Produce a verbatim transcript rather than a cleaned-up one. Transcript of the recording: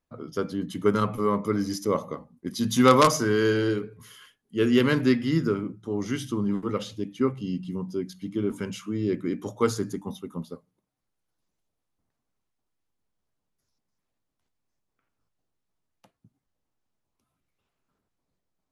Ça, tu, tu connais un peu, un peu les histoires, quoi. Et tu, tu vas voir, c'est... Il y, a, il y a même des guides pour juste au niveau de l'architecture qui, qui vont t'expliquer le feng shui et, et pourquoi c'était construit comme ça.